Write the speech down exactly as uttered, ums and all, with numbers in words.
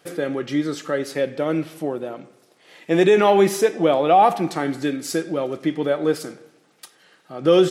them what Jesus Christ had done for them. And they didn't always sit well. It oftentimes didn't sit well with people that listened. Uh, those